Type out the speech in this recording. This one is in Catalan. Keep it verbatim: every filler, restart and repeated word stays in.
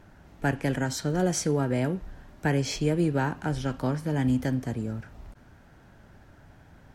perquè el ressò de la seua veu pareixia avivar els records de la nit anterior.